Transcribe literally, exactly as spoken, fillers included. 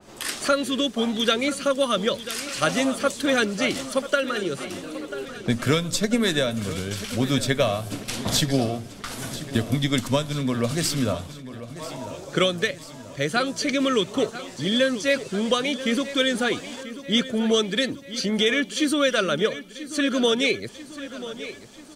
상수도 본부장이 사과하며 자진 사퇴한 지 석 달 만이었습니다. 그런 책임에 대한 것을 모두 제가 지고 이제 공직을 그만두는 걸로 하겠습니다. 그런데 배상 책임을 놓고 일 년째 공방이 계속되는 사이 이 공무원들은 징계를 취소해달라며 슬그머니